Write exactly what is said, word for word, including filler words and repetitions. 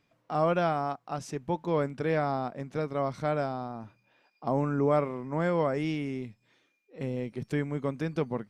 Ahora, hace poco entré a, entré a trabajar a, a un lugar nuevo ahí, eh, que estoy muy contento porque